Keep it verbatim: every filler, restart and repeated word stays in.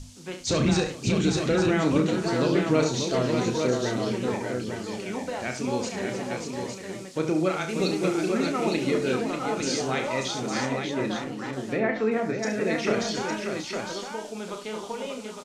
So he's a he was a third round rookie. So Logan Russ is starting as a third round rookie. That's a little scary. That's a little scary. But the what I think look, the reason I want to give the the slight edge to Miami is they actually have the they trust.